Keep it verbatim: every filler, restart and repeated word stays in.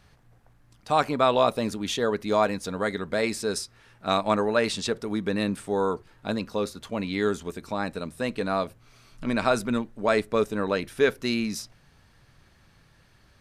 talking about a lot of things that we share with the audience on a regular basis uh, on a relationship that we've been in for, I think, close to twenty years with a client that I'm thinking of. I mean, a husband and wife, both in their late fifties.